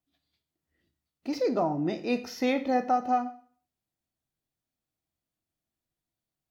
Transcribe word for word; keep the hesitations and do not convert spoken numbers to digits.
किसी गांव में एक सेठ रहता था।